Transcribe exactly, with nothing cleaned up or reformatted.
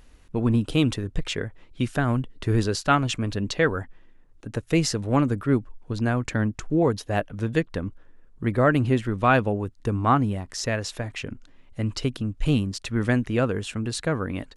But when he came to the picture, he found, to his astonishment and terror, that the face of one of the group was now turned towards that of the victim, regarding his revival with demoniac satisfaction, and taking pains to prevent the others from discovering it.